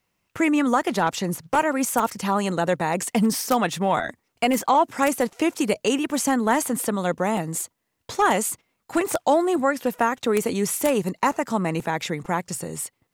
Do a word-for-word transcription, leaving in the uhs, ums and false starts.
premium luggage options, buttery soft Italian leather bags, and so much more. And is all priced at fifty to eighty percent less than similar brands. Plus, Quince only works with factories that use safe and ethical manufacturing practices.